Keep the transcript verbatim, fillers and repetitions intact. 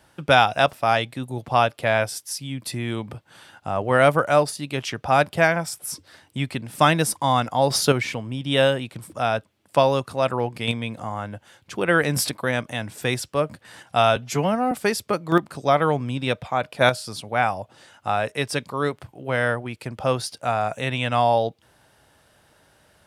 about Spotify, Google Podcasts, YouTube, uh, wherever else you get your podcasts. You can find us on all social media. You can uh, follow Collateral Gaming on Twitter, Instagram, and Facebook. Uh, join our Facebook group, Collateral Media Podcast, as well. Uh, it's a group where we can post uh, any and all